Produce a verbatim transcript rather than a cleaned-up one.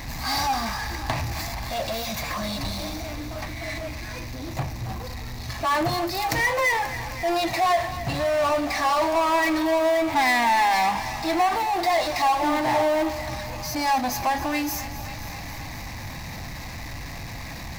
It is pretty. Mommy, do you remember when you cut your own Taiwan horn? How? Do you remember when you cut your Taiwan horn? See all the sparklies?